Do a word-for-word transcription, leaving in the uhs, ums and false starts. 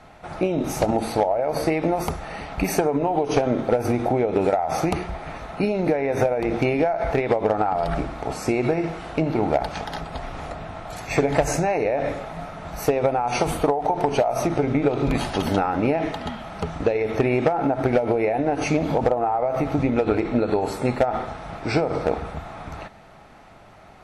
in samosvoja osebnost, ki se v mnogočem razlikuje od odraslih in ga je zaradi tega treba obravnavati posebej in drugače. Šele kasneje se je v našo stroko počasi prebilo tudi spoznanje, da je treba na prilagojen način obravnavati tudi mladostnika žrtev.